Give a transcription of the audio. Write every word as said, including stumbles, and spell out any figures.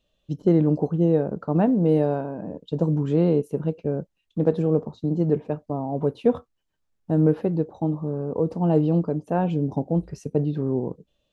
éviter les longs courriers euh, quand même, mais euh, j'adore bouger et c'est vrai que je n'ai pas toujours l'opportunité de le faire en en voiture. Euh, le fait de prendre euh, autant l'avion comme ça, je me rends compte que c'est pas du tout.